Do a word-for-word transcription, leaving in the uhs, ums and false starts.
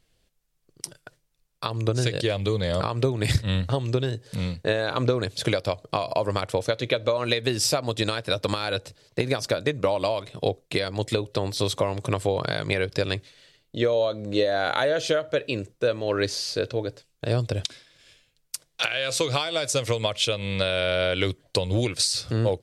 Amdoni. Seki Amdoni, ja. Amdoni. Mm. Amdoni. Mm. Eh, Amdoni skulle jag ta av de här två. För jag tycker att Burnley visar mot United att de är ett, det är ett, ganska, det är ett bra lag. Och eh, mot Luton så ska de kunna få eh, mer utdelning. Jag, eh, jag köper inte Morris-tåget. Jag gör inte det. Jag såg highlightsen från matchen eh, Luton-Wolves. Mm. Och